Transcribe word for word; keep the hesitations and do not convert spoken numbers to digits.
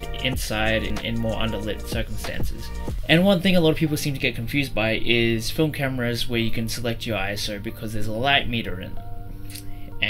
inside in, in more underlit circumstances. And one thing a lot of people seem to get confused by is film cameras where you can select your I S O because there's a light meter in it.